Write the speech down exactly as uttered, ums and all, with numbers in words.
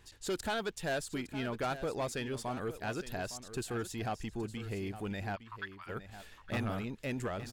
So it's kind of a test. So we, you know, God put Los Angeles on Earth as a test to sort of see how people would behave when they have and money and drugs.